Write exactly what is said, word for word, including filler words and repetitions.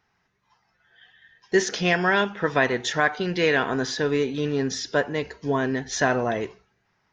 This camera provided tracking data on the Soviet Union's Sputnik one satellite.